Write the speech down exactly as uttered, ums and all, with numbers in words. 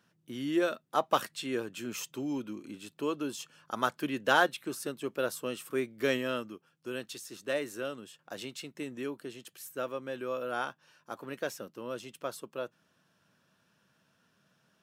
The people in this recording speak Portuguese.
E a partir de um estudo e de toda a maturidade que o Centro de Operações foi ganhando durante esses dez anos, a gente entendeu que a gente precisava melhorar a comunicação. Então a gente passou para